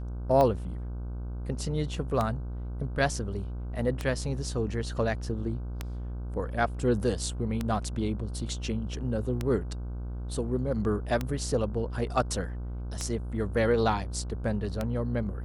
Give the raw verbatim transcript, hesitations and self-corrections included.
all of you," continued Chauvelin impressively and addressing the soldiers collectively, "for after this we may not be able to exchange another word. So remember every syllable I utter, as if your very lives depended on your memory."